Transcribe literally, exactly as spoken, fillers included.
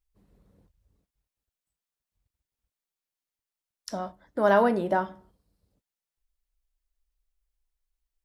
好，那我来问你一道。